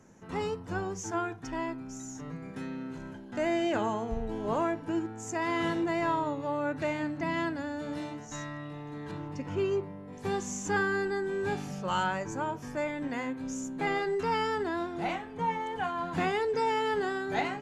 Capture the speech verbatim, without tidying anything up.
Pecos are Tex. They all wore boots and they all wore bandanas to keep the sun and the flies off their necks. Bandana, bandana, bandana, bandana.